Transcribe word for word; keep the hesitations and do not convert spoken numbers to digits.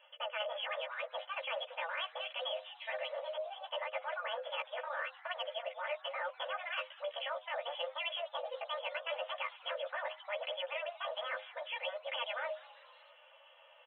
and kind of enjoy your life instead of trying to stay alive. There's good news. Programming is using it as like a portable way to get a beautiful lot. All you have to do is water and mow and no grass. We control flow, emission, aeration, and these are things that might not even think of. They'll do well with it, or you can do literally anything else. With TruGreen, you can have your lawn